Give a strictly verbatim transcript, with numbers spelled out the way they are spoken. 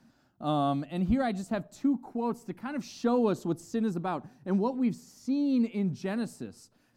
Um, and here I just have two quotes to kind of show us what sin is about and what we've seen in Genesis.